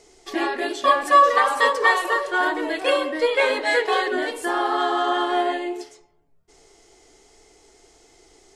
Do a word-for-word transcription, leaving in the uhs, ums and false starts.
Klagen, schlagen, so lasset Messer tragen, beginnt die ewige Zeit.